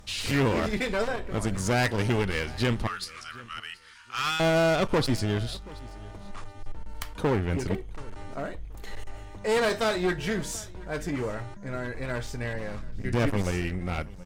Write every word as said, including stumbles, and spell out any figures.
Sure. You didn't know that? That's exactly who it is. Jim Parsons, everybody. Uh, of course he's here. Corey Vincent. Okay? All right. And I thought you're Juice. That's who you are in our in our scenario. You're Definitely Juice. Not